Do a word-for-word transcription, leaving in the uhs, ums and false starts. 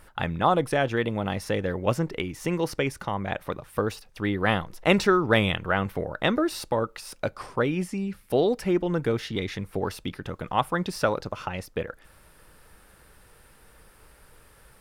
I'm not exaggerating when I say there wasn't a single space combat for the first three rounds. Enter Rand, round four. Ember sparks a crazy full table negotiation for Speaker Token, offering to sell it to the highest bidder.